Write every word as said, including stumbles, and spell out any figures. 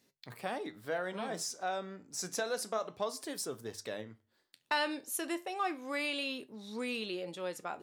Okay, very nice. Um, so tell us about the positives of this game. Um, so the thing I really, really enjoyed about